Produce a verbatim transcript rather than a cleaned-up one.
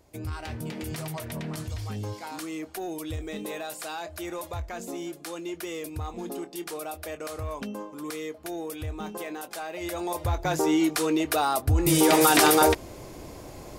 Luipu le menera sa kiro bakasi boni be mamututi bora pedorong. Luipu le makena tari yongo bakasi boni ba buni yonga nanga.